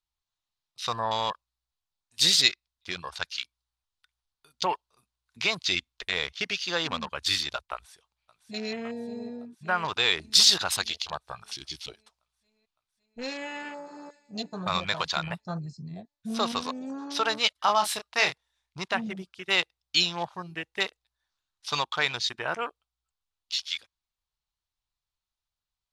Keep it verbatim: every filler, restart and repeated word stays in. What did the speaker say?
その、時事っていうのを先と、現地行って響きがいいものが時事だったんですよ。へえ。なので、時事が先決まったんですよ、実を言うと。へえ、猫のあの、方から猫ちゃんね。決まったんですね。ふそうそうそう。それーん。に合わせて、似たうん。響きで韻を踏んでて、その飼い主であるキキが